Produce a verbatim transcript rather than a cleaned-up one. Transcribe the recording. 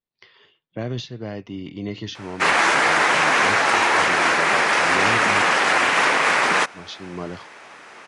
روش بعدی اینه که شما ماشین مال